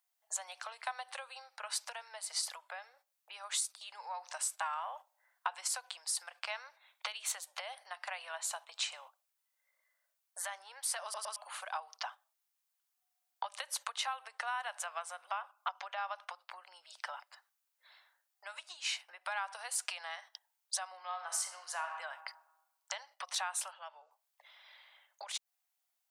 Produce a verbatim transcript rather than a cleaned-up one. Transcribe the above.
Za několika metrovým prostorem mezi srubem, v jehož stínu u auta stál, a vysokým smrkem, který se zde na kraji lesa tyčil. Za ním se ozval kufr auta. Otec počal vykládat zavazadla a podávat podpůrný výklad. No vidíš, vypadá to hezky, ne? Zamumlal na synův zátylek. Ten potřásl hlavou.